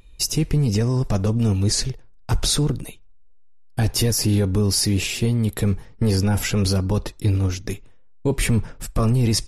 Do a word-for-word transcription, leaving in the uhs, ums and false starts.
степени делало подобную мысль абсурдной. Отец ее был священником, не знавшим забот и нужды. В общем, вполне респектабельным